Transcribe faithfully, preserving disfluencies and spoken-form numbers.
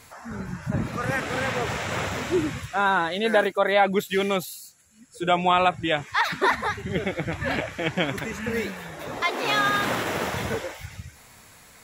Korea, Korea, Bob. Nah, ini dari Korea Gus Yunus. Sudah mualaf dia. Putih istri.